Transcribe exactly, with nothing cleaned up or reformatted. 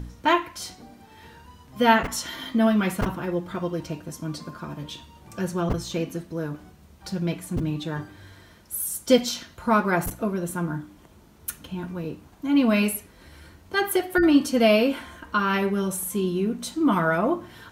fact that, knowing myself, I will probably take this one to the cottage, as well as Shades of Blue, to make some major stitch progress over the summer. Can't wait. Anyways, that's it for me today. I will see you tomorrow.